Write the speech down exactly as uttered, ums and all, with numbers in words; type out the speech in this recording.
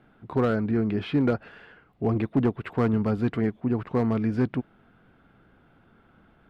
kura ya ndio ingeshinda, wangekuja kuchukua nyumba zetu, wangekuja kuchukua mali zetu.